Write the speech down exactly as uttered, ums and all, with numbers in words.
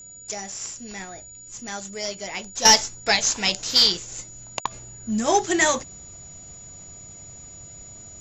Just smell it. It smells really good. I just brushed my teeth. No, Penelope.